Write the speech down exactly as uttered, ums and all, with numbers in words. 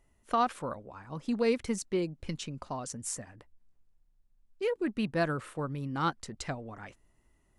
thought for a while. He waved his big, pinching claws and said, "It would be better for me not to tell what I